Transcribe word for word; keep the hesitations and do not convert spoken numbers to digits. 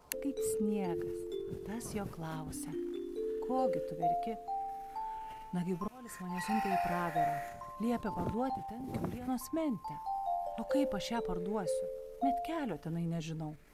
kaip sniegas. Tas jo klausia, kogi tu verki? Nagi brolis mane siuntė į pragarą, liepė parduoti ten kiaulienos mentę. O kaip aš ją parduosiu? Net kelio tenai nežinau.